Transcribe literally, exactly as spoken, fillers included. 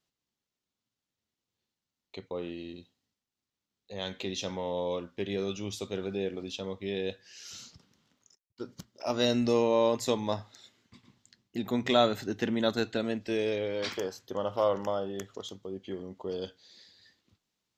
che poi è anche, diciamo, il periodo giusto per vederlo. Diciamo che avendo, insomma, il conclave è terminato esattamente che settimana fa ormai, forse un po' di più, dunque